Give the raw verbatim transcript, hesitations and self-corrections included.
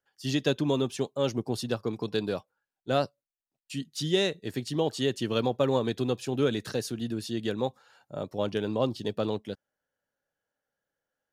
Si j'ai Tatum en option un, je me considère comme contender. Là, tu y es, effectivement, tu y es, tu es vraiment pas loin. Mais ton option deux, elle est très solide aussi également euh, pour un Jaylen Brown qui n'est pas dans le classement.